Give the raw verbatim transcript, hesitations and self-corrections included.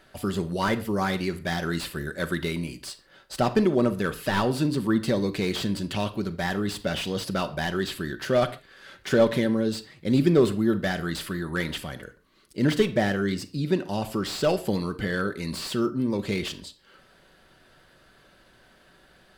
offers a wide variety of batteries for your everyday needs. Stop into one of their thousands of retail locations and talk with a battery specialist about batteries for your truck, trail cameras, and even those weird batteries for your rangefinder. Interstate Batteries even offers cell phone repair in certain locations.